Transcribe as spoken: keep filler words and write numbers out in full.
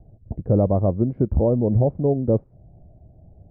Die Köllerbacher Wünsche, Träume und Hoffnungen, dass